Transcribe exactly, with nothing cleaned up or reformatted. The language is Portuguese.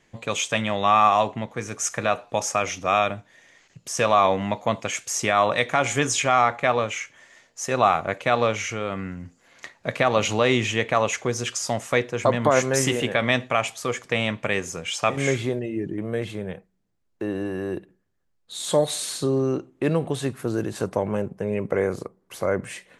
que eles tenham lá alguma coisa que se calhar te possa ajudar. Tipo, sei lá, uma conta especial. É que às vezes já há aquelas, sei lá, aquelas, hum, aquelas leis e aquelas coisas que são feitas mesmo Opa, imagina, especificamente para as pessoas que têm empresas, sabes? imagina, Yuri, imagina. eh, Só se eu não consigo fazer isso atualmente na minha empresa, percebes?